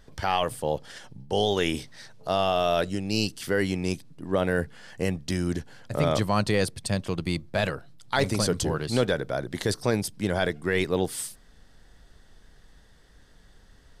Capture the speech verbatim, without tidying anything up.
powerful, bully, uh, unique, very unique runner and dude. I think uh, Javonte has potential to be better. I think Clinton so too. Portis. No doubt about it, because Clinton's, you know, had a great little. F